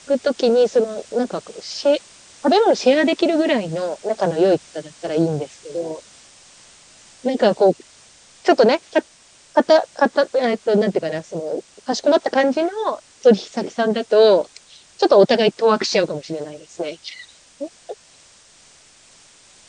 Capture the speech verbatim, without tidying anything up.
くときに、その、なんか、し、食べ物シェアできるぐらいの仲の良い方だったらいいんですけど、なんかこう、ちょっとね、か、かた、かた、えっと、なんていうかな、その、かしこまった感じの取引先さんだと、ちょっとお互い当惑しちゃうかもしれないですね。